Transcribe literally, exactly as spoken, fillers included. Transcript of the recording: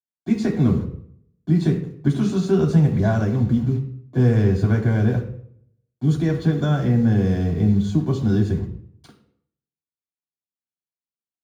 Lige tænk noget. Lige tænk. Hvis du så sidder og tænker, jeg er der ikke nogen bibel, øh, så hvad gør jeg der? Nu skal jeg fortælle dig en, øh, en super snedig ting.